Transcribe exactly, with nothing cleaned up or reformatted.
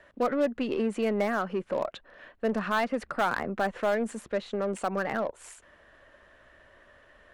What would be easier now, he thought, than to hide his crime by throwing suspicion on someone else?